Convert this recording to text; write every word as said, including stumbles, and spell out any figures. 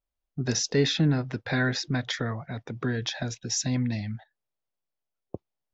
The station of the Paris Metro at the bridge has the same name.